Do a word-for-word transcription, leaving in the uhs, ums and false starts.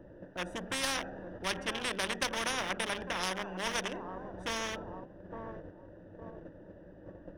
సుప్రియ వాళ్ళ చెల్లి లలిత కూడా, అంటే లలిత ఆమె మోగది. సో